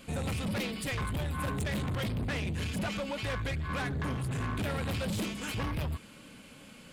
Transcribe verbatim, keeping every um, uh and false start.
unless the fame change. Winds that change bring pain. Stepping with their big black boots, clearing in the shoes. Who knows?